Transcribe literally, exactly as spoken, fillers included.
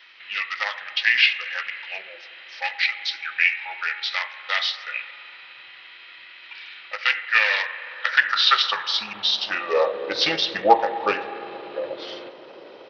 you know, the documentation of having global functions in your main program is not the best thing. I think uh, I think the system seems to uh, it seems to be working pretty.